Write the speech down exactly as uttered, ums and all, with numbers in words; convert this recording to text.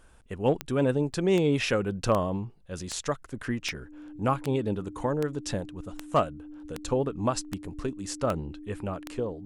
"It won't do anything to me," shouted Tom, as he struck the creature, knocking it into the corner of the tent with a thud that told it must be completely stunned, if not killed.